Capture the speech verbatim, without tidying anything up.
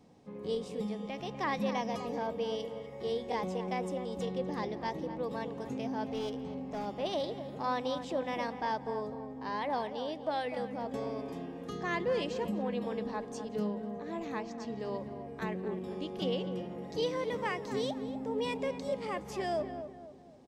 এই সুযোগটাকে কাজে লাগাতে হবে। এই গাছের কাছে নিজেকে ভালো পাখি প্রমাণ করতে হবে, তবেই অনেক সোনার আম পাবো আর অনেক বড়লোক হব। কালু এসব মনে মনে ভাবছিল আর হাসছিল। আর অন্যদিকে, কি হলো পাখি, তুমি এত কি ভাবছো?